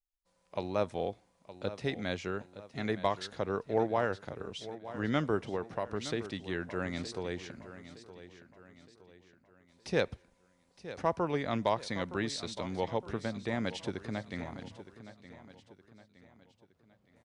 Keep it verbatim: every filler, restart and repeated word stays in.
a level, a tape measure, and a box cutter or wire cutters. Remember to wear proper safety gear during installation. Tip: properly unboxing a Breeze system will help prevent damage to the connecting line.